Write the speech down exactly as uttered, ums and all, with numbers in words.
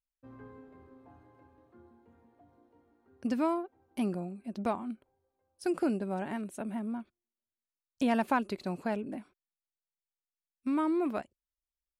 Det var en gång ett barn som kunde vara ensam hemma. I alla fall tyckte hon själv det. Mamma var